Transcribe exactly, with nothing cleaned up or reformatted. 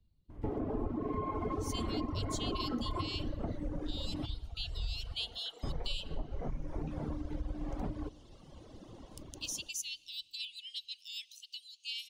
सेहत अच्छी रहती है और हम बीमार नहीं होते। इसी के साथ आपका यूनिट नंबर आठ ख़त्म हो गया है।